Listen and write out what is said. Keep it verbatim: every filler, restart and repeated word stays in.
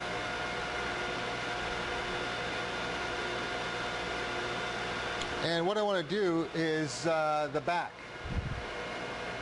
And what I want to do is uh, the back.